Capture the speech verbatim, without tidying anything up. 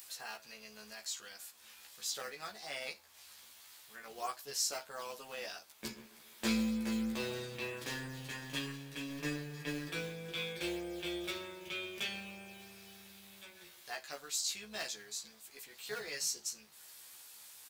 what's happening in the next riff. We're starting on A. We're going to walk this sucker all the way up. That covers two measures, and if you're curious, it's in